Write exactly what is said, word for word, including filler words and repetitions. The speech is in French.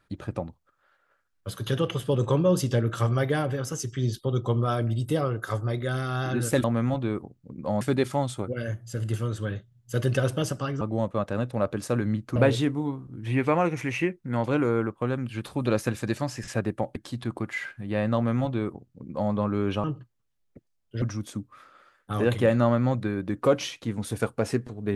y prétendre. Parce que tu as d'autres sports de combat aussi. Tu as le Krav Maga. Enfin, ça, c'est plus des sports de combat militaire. Le Krav Maga. Le... Celle énormément de en feu défense, ouais. Ouais, ça fait défense, ouais. Ça t'intéresse pas, ça, par exemple? Un peu internet, on l'appelle ça le MeToo. Bah, j'ai beau, j'y ai pas mal réfléchi, mais en vrai, le, le problème, je trouve, de la self-défense, c'est que ça dépend qui te coach. Il y a énormément de. En- dans le jargon Jutsu. Ah, C'est-à-dire qu'il y a ok. énormément de, de coachs qui vont se faire passer pour des